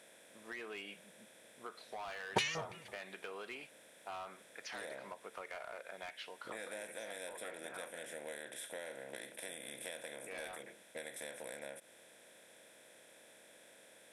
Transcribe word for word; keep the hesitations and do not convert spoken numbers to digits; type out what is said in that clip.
really requires some bendability. Um, it's hard yeah. to come up with like a, an actual comfort. Yeah, that, I mean, that's sort of the now. definition of what you're describing, but you, can, you can't think of yeah. like an example in that.